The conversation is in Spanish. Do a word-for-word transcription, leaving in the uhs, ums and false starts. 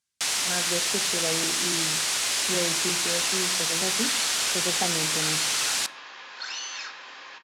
más de estructura y, y, y edificios y cosas así, entonces también tienen.